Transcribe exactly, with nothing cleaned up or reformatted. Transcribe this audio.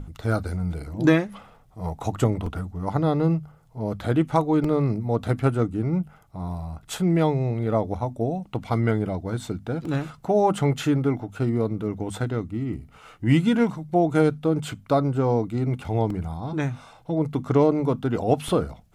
돼야 되는데요. 네. 어, 걱정도 되고요. 하나는 어, 대립하고 있는 뭐 대표적인 어, 친명이라고 하고 또 반명이라고 했을 때 네. 그 정치인들, 국회의원들 그 세력이 위기를 극복했던 집단적인 경험이나 네. 혹은 또 그런 것들이 없어요.